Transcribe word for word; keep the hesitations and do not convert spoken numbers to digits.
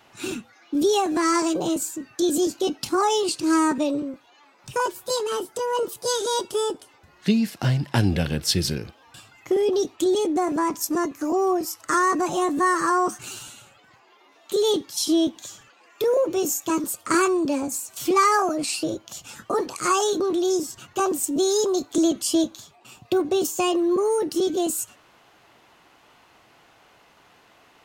Wir waren es, die sich getäuscht haben. Trotzdem hast du uns gerettet, rief ein anderer Zissel. König Glibber war zwar groß, aber er war auch glitschig. Du bist ganz anders, flauschig und eigentlich ganz wenig glitschig. Du bist ein mutiges